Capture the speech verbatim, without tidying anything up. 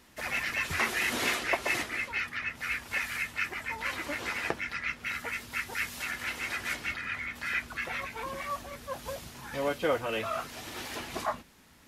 Yeah, watch out, honey.